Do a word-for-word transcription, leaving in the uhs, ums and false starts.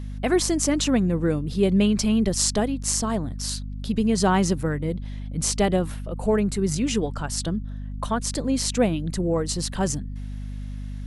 Ever since entering the room, he had maintained a studied silence, keeping his eyes averted instead of, according to his usual custom, constantly straying towards his cousin.